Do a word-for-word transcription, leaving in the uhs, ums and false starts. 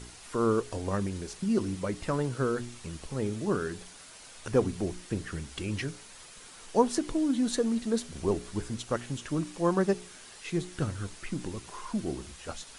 for alarming Miss Neely by telling her, in plain words, that we both think you're in danger? Or suppose you send me to Miss Gwilt with instructions to inform her that she has done her pupil a cruel injustice.